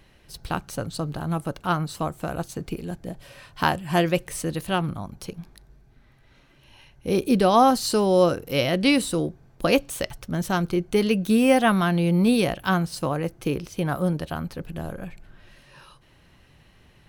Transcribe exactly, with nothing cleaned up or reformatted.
platsen som den har fått ansvar för att se till att det, här, här växer det fram någonting. Idag så är det ju så på ett sätt, men samtidigt delegerar man ju ner ansvaret till sina underentreprenörer.